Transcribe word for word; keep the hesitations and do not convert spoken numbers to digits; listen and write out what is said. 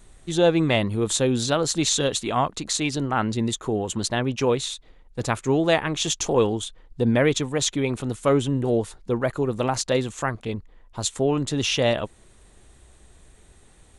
deserving men who have so zealously searched the Arctic seas and lands in this cause must now rejoice that after all their anxious toils, the merit of rescuing from the frozen north the record of the last days of Franklin has fallen to the share of